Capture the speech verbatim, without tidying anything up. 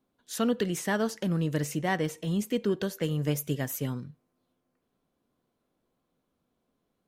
Son utilizados en universidades e institutos de investigación.